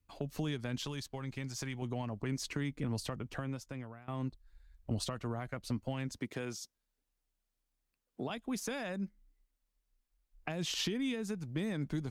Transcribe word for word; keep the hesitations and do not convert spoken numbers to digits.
hopefully eventually Sporting Kansas City will go on a win streak and we'll start to turn this thing around and we'll start to rack up some points because, like we said, as shitty as it's been through the